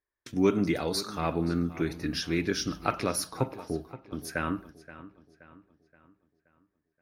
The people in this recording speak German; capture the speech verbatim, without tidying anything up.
wurden die Ausgrabungen durch den schwedischen Atlas Copco-Konzern